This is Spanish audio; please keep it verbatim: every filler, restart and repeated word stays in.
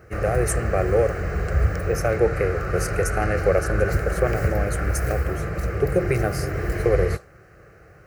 Es un valor, es algo que, pues, que está en el corazón de las personas, no es un estatus. ¿Tú qué opinas sobre eso?